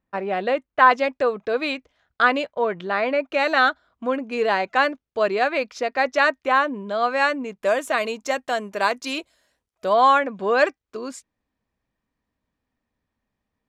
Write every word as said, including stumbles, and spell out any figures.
कार्यालय ताजें टवटवीत आनी ओडलायणें केलां म्हूण गिरायकान पर्यवेक्षकाच्या त्या नव्या नितळसाणीच्या तंत्राची तोंडभर तुस्त